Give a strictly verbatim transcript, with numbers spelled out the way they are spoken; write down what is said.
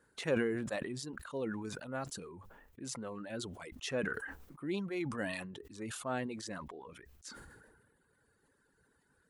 Cheddar that isn't colored with annatto is known as white cheddar. The Green Bay brand is a fine example of it.